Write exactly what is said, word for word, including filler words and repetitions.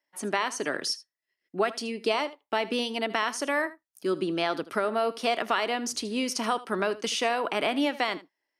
ambassadors. What do you get by being an ambassador? You'll be mailed a promo kit of items to use to help promote the show at any event